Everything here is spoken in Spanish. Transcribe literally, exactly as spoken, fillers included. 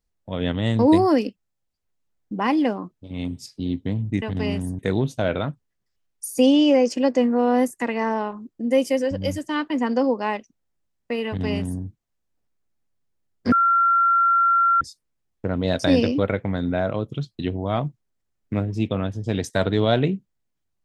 obviamente. Uy, Valo. Eh, sí, pues, di- Pero pues mm, te gusta, ¿verdad? sí, de hecho lo tengo descargado. De hecho, eso, Mm, eso estaba pensando jugar, pero pues mm, pero mira, también te sí. puedo recomendar otros que yo he jugado. No sé si conoces el Stardew Valley.